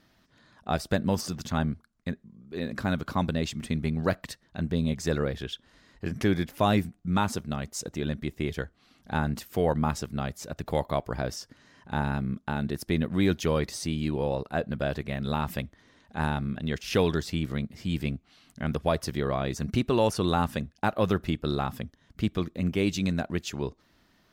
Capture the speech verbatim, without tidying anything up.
I've spent most of the time in, in kind of a combination between being wrecked and being exhilarated. It included five massive nights at the Olympia Theatre and four massive nights at the Cork Opera House. Um, and it's been a real joy to see you all out and about again, laughing, um, and your shoulders heaving, heaving, and the whites of your eyes, and people also laughing at other people laughing, people engaging in that ritual